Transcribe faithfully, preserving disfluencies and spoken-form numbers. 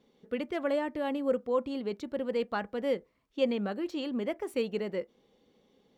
பிடித்த விளையாட்டு அணி ஒரு போட்டியில் வெற்றி பெறுவதை பார்ப்பது என்னை மகிழ்ச்சியில் மிதக்க செய்கிறது.